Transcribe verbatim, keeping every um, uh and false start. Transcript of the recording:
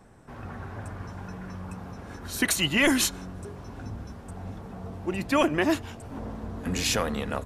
Sixty years? What are you doing, man? I'm just showing you enough